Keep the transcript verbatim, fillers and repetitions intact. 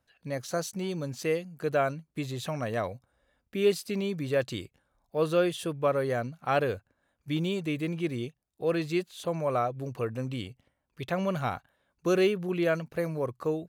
नेक्सासनि मोनसे गोदान बिजिरसंनायाव पिएइचडिनि बिजाथि अजय सुब्बारयान आरो बिनि दैदेनगिरि अरिजित समलआ बुंफोरदोंदि बिथांमोनहा बोरै बुलियान फ्रेमवर्कखौ